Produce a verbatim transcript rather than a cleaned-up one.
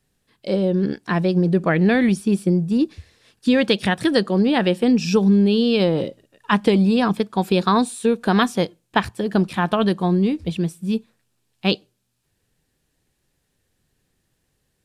euh, avec mes deux partners, Lucie et Cindy, qui, eux, étaient créatrices de contenu, avaient fait une journée euh, atelier, en fait, conférence sur comment se partir comme créateur de contenu. Et je me suis dit, hey,